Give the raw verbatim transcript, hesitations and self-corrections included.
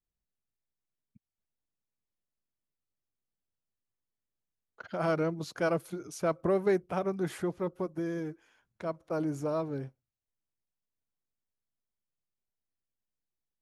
Caramba, os caras fi- se aproveitaram do show pra poder capitalizar, velho.